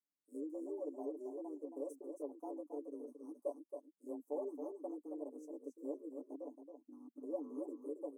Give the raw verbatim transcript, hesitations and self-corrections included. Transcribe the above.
நீங்களும் ஒரு பலவீனத்தை பேஸ்புக்ல உட்கார்ந்து பார்க்குறவங்க என் போன் ஹேக் பண்ணிட்டாங்கிற விஷயத்தை கேள்விப்பட்டதும் நான் அப்படியே ஆடி போயிட்டேன்.